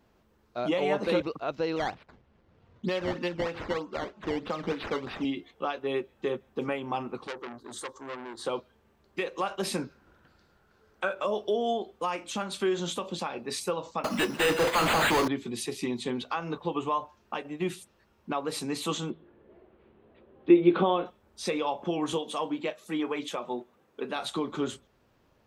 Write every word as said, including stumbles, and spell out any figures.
Uh, yeah, yeah. Have they, have they left? No, they're, they're, they're still, like, John Kirk's obviously, like, the, the, the main man at the club and stuff. So, like, listen, uh, all, all, like, transfers and stuff aside, there's still a, fan, there's a fantastic one to do for the city in terms, and the club as well. Like, they do, now listen, this doesn't, you can't say, oh, poor results, oh, we get free away travel, but that's good because